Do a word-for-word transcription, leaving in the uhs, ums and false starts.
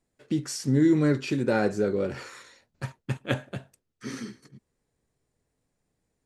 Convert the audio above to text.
Pix, mil e uma utilidades agora.